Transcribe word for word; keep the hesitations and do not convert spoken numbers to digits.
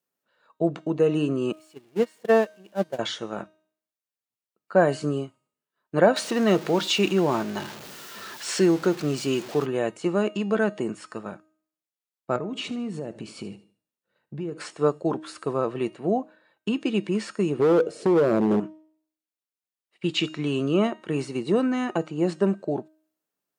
об удалении Сильвестра и Адашева. Казни. Нравственная порча Иоанна. Ссылка князей Курлятьева и Баратынского. Поручные записи. Бегство Курбского в Литву и переписка его с Иоанном. Впечатление, произведенное отъездом Курб.